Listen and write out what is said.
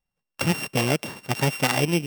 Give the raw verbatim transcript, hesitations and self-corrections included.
Testwerk, das heißt, der eine